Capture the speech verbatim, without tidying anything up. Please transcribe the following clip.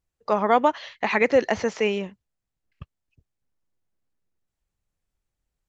كهرباء، الحاجات الأساسية.